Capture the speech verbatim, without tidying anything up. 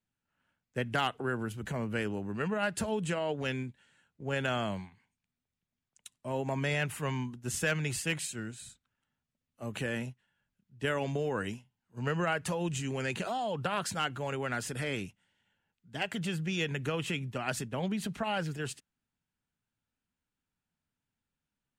that Doc Rivers become available. Remember I told y'all when, when, um, oh, my man from the seventy-sixers, okay, Daryl Morey. Remember I told you when they, oh, Doc's not going anywhere. And I said, hey, that could just be a negotiating. I said, don't be surprised if there's